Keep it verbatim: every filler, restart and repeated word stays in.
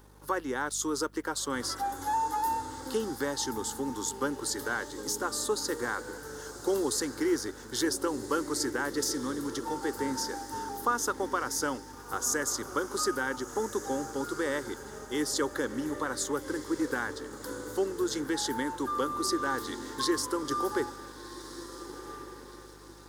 avaliar suas aplicações. Quem investe nos fundos Banco Cidade está sossegado. Com ou sem crise, gestão Banco Cidade é sinônimo de competência. Faça a comparação. Acesse banco cidade ponto com ponto br. Este é o caminho para a sua tranquilidade. Fundos de investimento Banco Cidade. Gestão de competência.